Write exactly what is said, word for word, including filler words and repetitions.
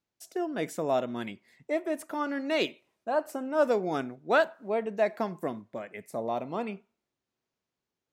still makes a lot of money. If it's Connor Nate, that's another one. What? Where did that come from? But it's a lot of money.